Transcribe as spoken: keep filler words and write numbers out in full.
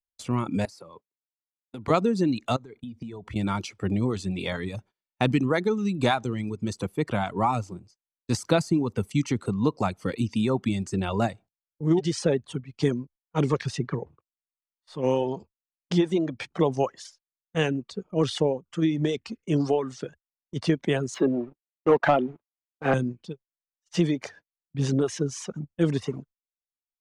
restaurant Meso. The brothers and the other Ethiopian entrepreneurs in the area had been regularly gathering with Mister Fikra at Roslyn's, discussing what the future could look like for Ethiopians in L A. We decided to become advocacy group, so giving people a voice and also to make involve Ethiopians in local and civic businesses and everything.